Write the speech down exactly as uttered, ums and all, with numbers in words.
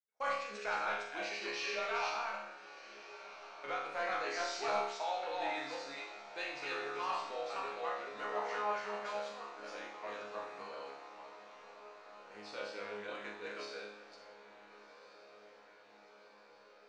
Questions about it, we should just shut out about the fact that they got swept all of these things that are impossible. Remember what Charles Darwin said? He says, look at this.